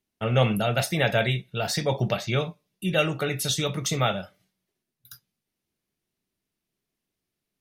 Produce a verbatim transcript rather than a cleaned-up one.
El nom del destinatari, la seva ocupació i la localització aproximada.